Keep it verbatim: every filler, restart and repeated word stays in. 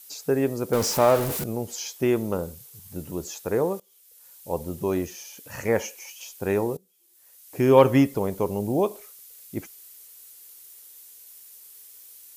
estaríamos a pensar num sistema de duas estrelas, ou de dois restos de estrelas, que orbitam em torno um do outro,